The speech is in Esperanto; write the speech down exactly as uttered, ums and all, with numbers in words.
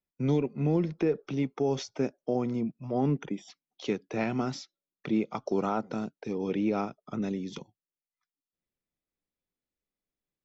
Nur multe pli poste oni montris, ke temas pri akurata teoria analizo.